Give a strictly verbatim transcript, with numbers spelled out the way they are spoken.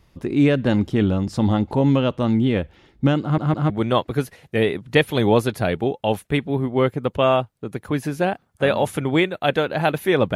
Det är den killen som han kommer att ange. Men han, han, han would not, because there definitely was a table of people who work at the bar that the quiz is at. They often win. I don't know how to feel about